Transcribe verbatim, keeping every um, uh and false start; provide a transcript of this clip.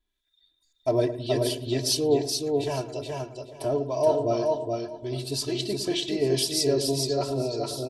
Aber jetzt, jetzt so, jetzt so, ja, da, ja da, darüber auch, weil, auch, weil, wenn ich das richtig verstehe, ist es ja so eine Sache, Sache